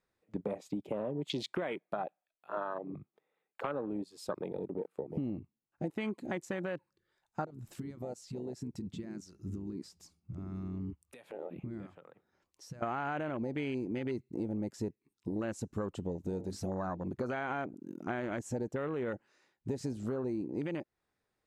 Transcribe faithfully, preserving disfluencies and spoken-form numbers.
the best he can, which is great, but um, kind of loses something a little bit for me. Hmm. I think I'd say that out of the three of us, you'll listen to jazz the least. Um, definitely, yeah. definitely. So I don't know, maybe maybe it even makes it less approachable, the, this whole album, because I, I I said it earlier, this is really, even